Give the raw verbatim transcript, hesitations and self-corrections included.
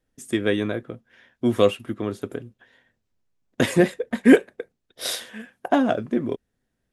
C'était Vaiana, quoi. Ou enfin, je sais plus comment elle s'appelle. Ah, Nemo.